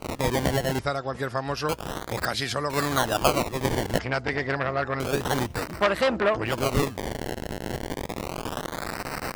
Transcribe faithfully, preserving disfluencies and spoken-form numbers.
que viene a legalizar a cualquier famoso, pues casi solo con una llamada. Imagínate que queremos hablar con el David Hamilton. Por ejemplo. Pues yo creo que...